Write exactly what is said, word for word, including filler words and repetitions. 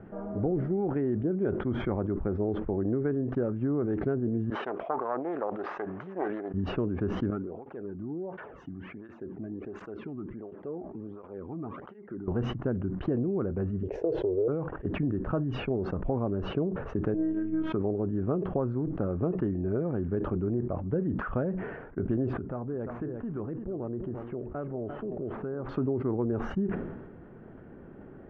Bonjour et bienvenue à tous sur Radio Présence pour une nouvelle interview avec l'un des musiciens programmés lors de cette dix-neuvième édition du Festival de Rocamadour. Si vous suivez cette manifestation depuis longtemps, vous aurez remarqué que le récital de piano à la basilique Saint-Sauveur est une des traditions dans sa programmation. Cette année, il a lieu ce vendredi vingt-trois août à vingt et une heures et il va être donné par David Frey. Le pianiste tardait à accepter de répondre à mes questions avant son concert, ce dont je le remercie.